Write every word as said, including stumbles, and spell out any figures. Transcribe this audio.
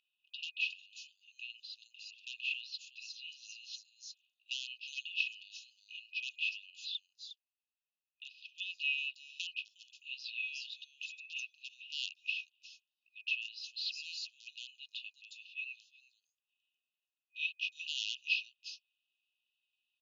protection against infectious diseases and traditional injections. A three D printer is used to make the patch, which is smaller than the tip of a finger. Each patch